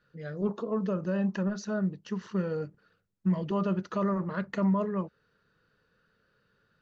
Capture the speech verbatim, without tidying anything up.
يعني ورك اوردر ده انت مثلا بتشوف آه، الموضوع ده بيتكرر معاك كام مرة؟